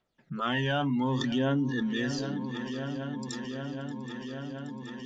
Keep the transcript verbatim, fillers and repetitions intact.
Maya, Morgan et Mason.